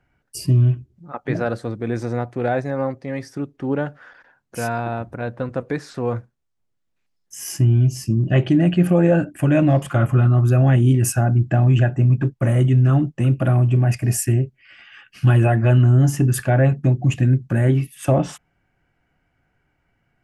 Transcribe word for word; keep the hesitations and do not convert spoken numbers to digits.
sim. Apesar das suas belezas naturais, né, ela não tem uma estrutura para para tanta pessoa. Sim, sim. É que nem aqui em Floria- Florianópolis, cara. Florianópolis é uma ilha, sabe? Então, e já tem muito prédio, não tem para onde mais crescer. Mas a ganância dos caras estão construindo prédio só